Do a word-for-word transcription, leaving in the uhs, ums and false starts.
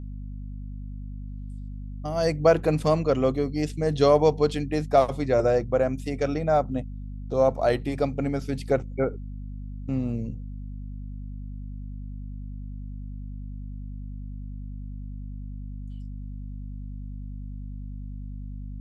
हाँ, एक बार कंफर्म कर लो क्योंकि इसमें जॉब अपॉर्चुनिटीज काफी ज्यादा है। एक बार एमसीए कर ली ना आपने, तो आप आईटी कंपनी में स्विच कर। हम्म।